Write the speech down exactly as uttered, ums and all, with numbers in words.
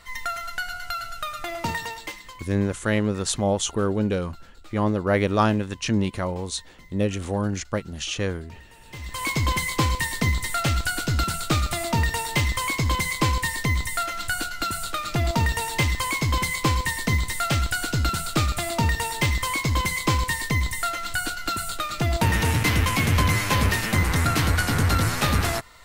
Within the frame of the small square window, beyond the ragged line of the chimney cowls, an edge of orange brightness showed.